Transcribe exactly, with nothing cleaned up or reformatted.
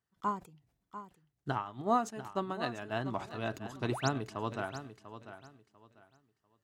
قادم. نعم، وسيتضمن الإعلان محتويات مختلفة مثل وضع